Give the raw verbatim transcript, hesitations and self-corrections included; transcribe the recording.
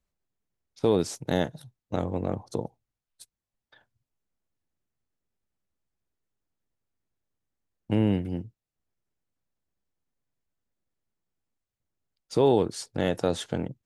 そうですね。なるほど、なるほど。うん、うん。そうですね。確かに。